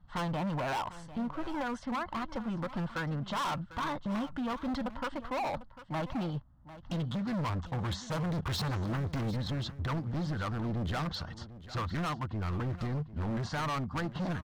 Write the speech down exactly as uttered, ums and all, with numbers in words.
find anywhere else, including those who aren't actively looking for a new job, but might be open to the perfect role, like me. In a given month, over seventy percent of LinkedIn users don't visit other leading job sites. So if you're not looking on LinkedIn, you'll miss out on great candidates.